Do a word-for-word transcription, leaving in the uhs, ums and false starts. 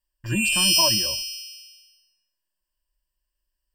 Dreamstime Audio.